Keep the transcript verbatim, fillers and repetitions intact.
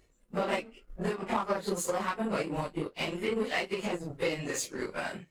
But, like, the apocalypse will still happen, but you won't do anything, which I think has been disproven.